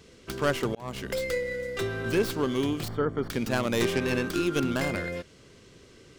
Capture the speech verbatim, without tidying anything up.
Pressure washers. This removes surface contamination in an even manner.